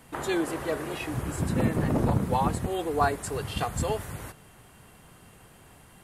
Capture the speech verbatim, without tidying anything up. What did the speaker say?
What you do is if you have an issue, is turn that clockwise all the way till it shuts off.